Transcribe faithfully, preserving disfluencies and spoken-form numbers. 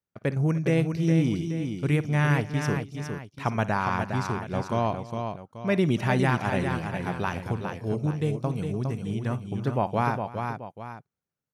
เป็นหุ้นเด้งที่เรียบง่ายที่สุดธรรมดาที่สุดแล้วก็ไม่ได้มีท่ายากอะไรเลยนะครับหลายคนหลายโอ้หุ้นเด้งต้องอย่างงู้นอย่างนี้เนาะผมจะบอกว่า